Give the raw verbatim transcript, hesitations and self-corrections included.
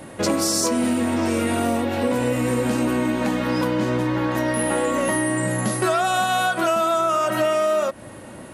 to sing your praise.